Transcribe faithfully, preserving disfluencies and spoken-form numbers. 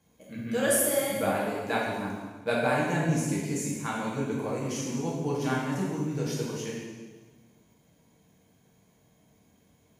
درسته؟ بله دقیقاً. و بعیدم نیست که کسی تمایل به کارهای شروع و پرجمعیت گروهی داشته باشه.